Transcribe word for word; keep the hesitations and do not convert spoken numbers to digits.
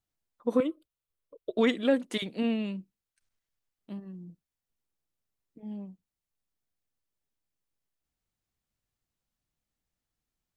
อุ้ยอุ้ยเรื่องจริงอืมอืมอืม